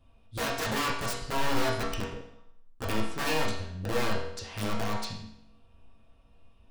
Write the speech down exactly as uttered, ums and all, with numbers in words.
You have to make this player for people, but if you want more to hang about him.